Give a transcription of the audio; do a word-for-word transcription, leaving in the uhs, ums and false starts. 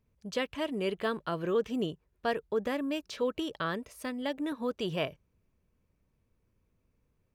जठर निर्गम अवरोधिनी पर उदर में छोटी आंत संलग्न होती है।